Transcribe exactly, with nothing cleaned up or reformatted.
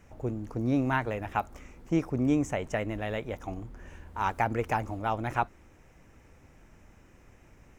คุณคุณยิ่งมากเลยนะครับที่คุณยิ่งใส่ใจในรายละเอียดของอ่าการบริการของเรานะครับ